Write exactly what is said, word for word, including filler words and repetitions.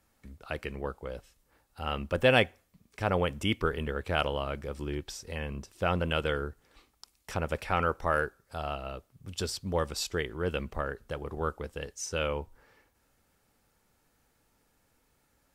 I can work with. Um, but then I kind of went deeper into her catalog of loops and found another kind of a counterpart, uh, just more of a straight rhythm part that would work with it. So